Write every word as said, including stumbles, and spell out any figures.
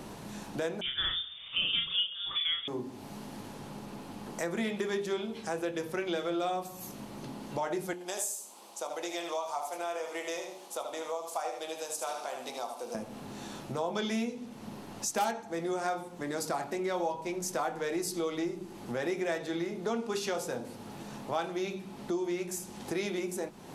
Then every individual has a different level of body fitness. Somebody can walk half an hour every day, somebody will walk five minutes and start panting after that. Normally, start when you have when you're starting your walking, start very slowly, very gradually. Don't push yourself. One week, two weeks, three weeks, and